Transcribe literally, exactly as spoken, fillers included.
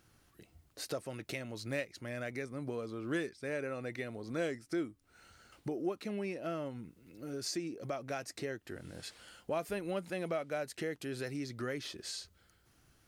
Stuff on the camels' necks, man. I guess them boys was rich. They had it on their camels' necks too. But what can we um, uh, see about God's character in this? Well, I think one thing about God's character is that he's gracious.